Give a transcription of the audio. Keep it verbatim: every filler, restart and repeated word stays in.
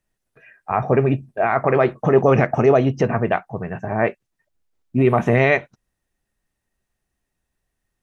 あ、これもい、あ、これは、これごめんなさい。これは言っちゃダメだ。ごめんなさい。言えません。